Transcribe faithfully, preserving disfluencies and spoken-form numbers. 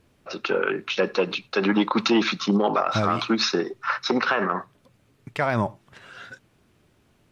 Tu as, as dû l'écouter, effectivement. Bah, c'est ah, un oui. truc, c'est, c'est une crème. Hein. Carrément.